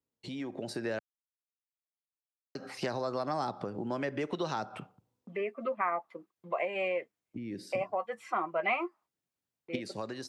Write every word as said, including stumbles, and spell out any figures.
rio considerado que é rolado lá na Lapa. O nome é Beco do Rato. Beco do Rato. É, Isso. É roda de samba, né? Beco... Isso, roda de